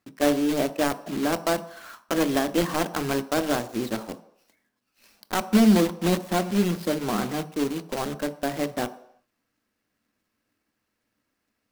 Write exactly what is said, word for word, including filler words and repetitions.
کا یہ ہے کہ آپ اللہ پر اور اللہ کے ہر عمل پر راضی رہو۔ اپنے ملک میں سب ہی مسلمان ہیں، چوری کون کرتا ہے؟ ڈاک